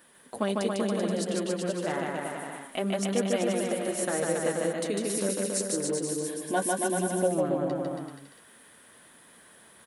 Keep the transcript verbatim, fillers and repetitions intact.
Acquainted with Mister with the fact, and Mister Banks had decided that the two circuit schools must be formed.